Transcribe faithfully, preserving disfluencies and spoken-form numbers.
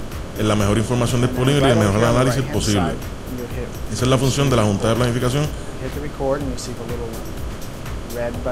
la mejor información disponible y el mejor análisis posible. Esa es la función de la Junta de Planificación.